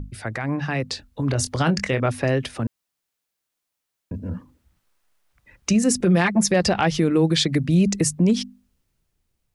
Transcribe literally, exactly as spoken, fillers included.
die Vergangenheit um das Brandgräberfeld von Dieses bemerkenswerte archäologische Gebiet ist nicht